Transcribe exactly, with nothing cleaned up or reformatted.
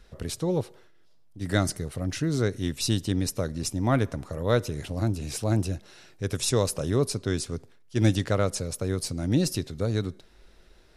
престолов», гигантская франшиза, и все те места, где снимали, там Хорватия, Ирландия, Исландия, это все остается, то есть вот кинодекорация остается на месте, и туда едут